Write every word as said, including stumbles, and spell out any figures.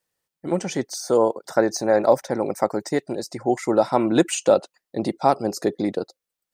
Im Unterschied zur traditionellen Aufteilung in Fakultäten ist die Hochschule Hamm-Lippstadt in Departments gegliedert.